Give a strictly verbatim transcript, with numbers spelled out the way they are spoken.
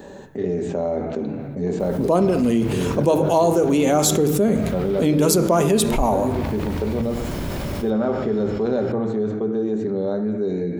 Exacto, exacto. Abundantly above all that we ask or think. And he does it by his power. De la nada, que las puede haber conocido después de diecinueve años de,